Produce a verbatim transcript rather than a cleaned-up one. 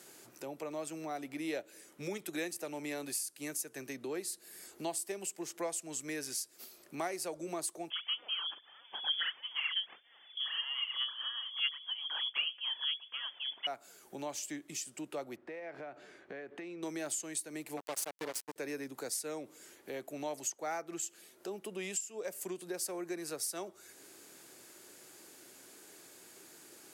Então, para nós é uma alegria muito grande estar nomeando esses quinhentos e setenta e dois. Nós temos para os próximos meses mais algumas contas. O nosso Instituto Água e Terra, é, tem nomeações também que vão passar pela Secretaria da Educação é, com novos quadros. Então, tudo isso é fruto dessa organização.